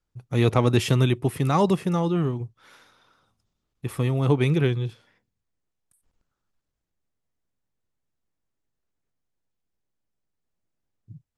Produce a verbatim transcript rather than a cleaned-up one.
Aí eu tava deixando ele pro final do final do jogo. E foi um erro bem grande.